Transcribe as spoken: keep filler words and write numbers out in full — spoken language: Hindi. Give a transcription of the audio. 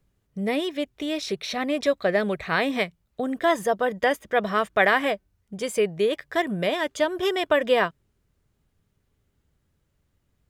नई वित्तीय शिक्षा ने जो कदम उठाए हैं उनका ज़बरदस्त प्रभाव पड़ा है, जिसे देख कर मैं अचंभे में पड़ गया।